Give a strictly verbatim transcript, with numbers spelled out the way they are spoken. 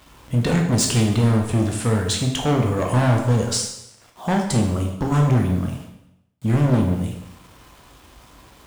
And darkness came down through the firs. He told her all this, haltingly, blunderingly, yearningly.